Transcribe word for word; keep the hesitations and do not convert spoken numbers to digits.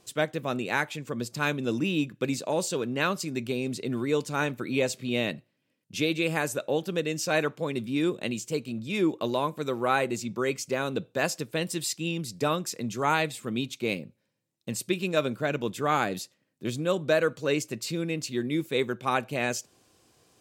perspective on the action from his time in the league, but he's also announcing the games in real time for E S P N. J J has the ultimate insider point of view, and he's taking you along for the ride as he breaks down the best defensive schemes, dunks, and drives from each game. And speaking of incredible drives, there's no better place to tune into your new favorite podcast